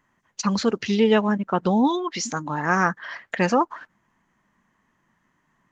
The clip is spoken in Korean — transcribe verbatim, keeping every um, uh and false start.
장소를 빌리려고 하니까 너무 비싼 거야. 그래서